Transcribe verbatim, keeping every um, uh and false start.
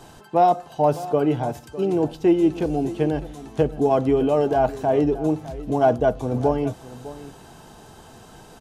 و پاسکاری هست. این نکته‌ایه که ممکنه پپ گواردیولا رو در خرید اون مردد کنه. با این